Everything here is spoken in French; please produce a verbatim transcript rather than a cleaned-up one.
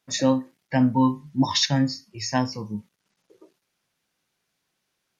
Marshall, Tambo, Marchand et Salcedo.